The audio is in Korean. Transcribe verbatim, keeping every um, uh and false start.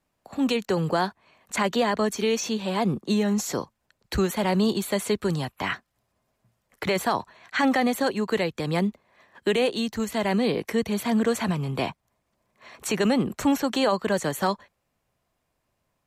홍길동과 자기 아버지를 시해한 이연수 두 사람이 있었을 뿐이었다. 그래서 한간에서 욕을 할 때면 을의 이 두 사람을 그 대상으로 삼았는데 지금은 풍속이 어그러져서